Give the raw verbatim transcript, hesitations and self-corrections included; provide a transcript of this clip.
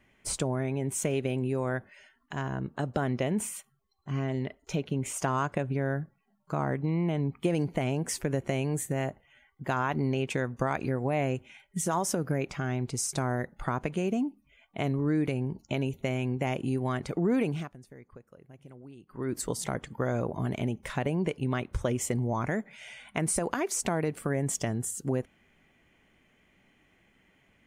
storing and saving your um, abundance and taking stock of your garden and giving thanks for the things that God and nature have brought your way, this is also a great time to start propagating and rooting anything that you want to. Rooting happens very quickly. Like in a week, roots will start to grow on any cutting that you might place in water. And so I've started, for instance, with